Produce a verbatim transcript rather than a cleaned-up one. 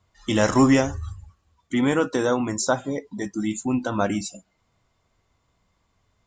Y la rubia, primero te da un mensaje de tu difunta Marisa.